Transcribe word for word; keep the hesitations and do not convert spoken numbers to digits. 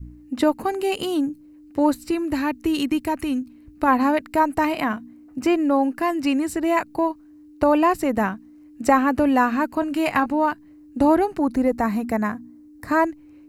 ᱡᱚᱠᱷᱚᱱ ᱜᱮ ᱤᱧ ᱯᱚᱥᱪᱤᱢ ᱫᱷᱟᱹᱨᱛᱤ ᱤᱫᱤ ᱠᱟᱛᱮᱧ ᱯᱟᱲᱦᱟᱣᱮᱫ ᱠᱟᱱ ᱛᱟᱦᱮᱸᱜᱼᱟ ᱡᱮ ᱱᱚᱝᱠᱟᱱ ᱡᱤᱱᱤᱥ ᱨᱮᱭᱟᱜ ᱠᱚ ᱛᱚᱞᱟᱥ ᱮᱫᱟ ᱡᱟᱦᱟᱸ ᱫᱚ ᱞᱟᱦᱟ ᱠᱷᱚᱱ ᱜᱮ ᱟᱵᱚᱣᱟᱜ ᱫᱷᱚᱨᱚᱢ ᱯᱩᱛᱷᱤ ᱨᱮ ᱛᱟᱦᱮᱸ ᱠᱟᱱᱟ, ᱠᱷᱟᱱ